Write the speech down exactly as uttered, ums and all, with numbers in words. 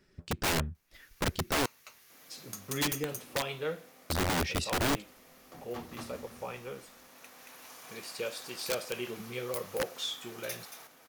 Китаем. Про Китай. Brilliant finder. That's how we call these type of finders. It's just it's just a little mirror box, two lens.